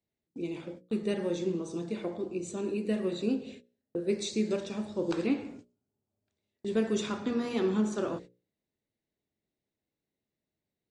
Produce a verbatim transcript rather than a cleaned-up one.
يعني حقوقی دروازی منظمتی حقوق انسان ای دروازی ویتشتی برچه خوب بگیره جبر کوچ حقی ما یم هر سر